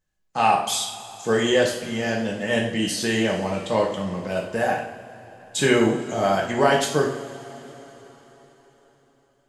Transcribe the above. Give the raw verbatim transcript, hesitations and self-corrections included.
ops for E S P N and N B C. I want to talk to him about that. Two, uh, he writes for